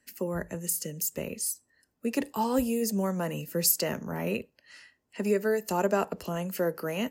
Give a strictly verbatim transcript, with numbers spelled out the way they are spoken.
Four of the STEM space. We could all use more money for STEM, right? Have you ever thought about applying for a grant